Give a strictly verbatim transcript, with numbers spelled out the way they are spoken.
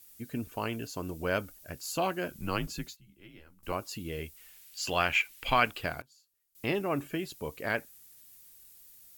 You can find us on the web at saga nine sixty a m dot c a slash podcasts and on Facebook at